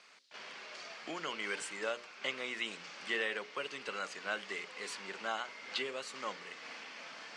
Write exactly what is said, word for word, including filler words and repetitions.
Una universidad en Aydin y el Aeropuerto Internacional de Esmirna lleva su nombre.